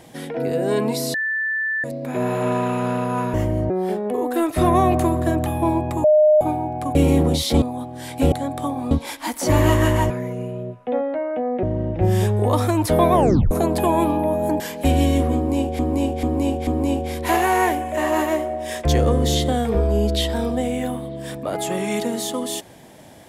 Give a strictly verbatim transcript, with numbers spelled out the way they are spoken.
跟你说拜拜，不敢碰，不敢碰，不碰，不以为信我，一敢碰你还在。我很痛，很痛，我很以为你，你，你，你还爱，就像一场没有麻醉的手术。